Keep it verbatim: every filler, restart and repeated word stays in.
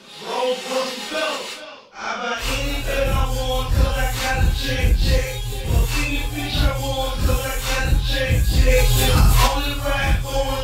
Rose Brooklyn Phillips. I buy anything I want cause I got a chick, chick. For any bitch I want cause I got a chick, chick. I only ride for